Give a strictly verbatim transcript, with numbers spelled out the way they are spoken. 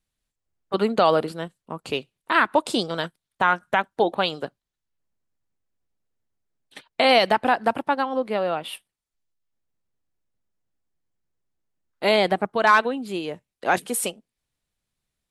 Tudo em dólares, né? Ok. Ah, pouquinho, né? Tá, tá pouco ainda. É, dá pra, dá pra pagar um aluguel, eu acho. É, dá pra pôr água em dia. Eu acho que sim.